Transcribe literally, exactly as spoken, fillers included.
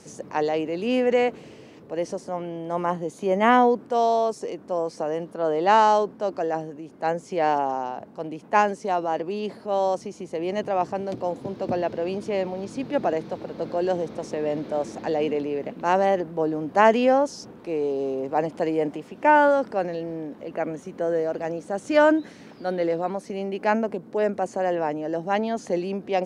al aire libre, por eso son no más de cien autos, eh, todos adentro del auto, con la distancia, con distancia, barbijos, sí, sí, se viene trabajando en conjunto con la provincia y el municipio para estos protocolos de estos eventos al aire libre. Va a haber voluntarios que van a estar identificados con el, el carnecito de organización, donde les vamos a ir indicando que pueden pasar al baño. Los baños se limpian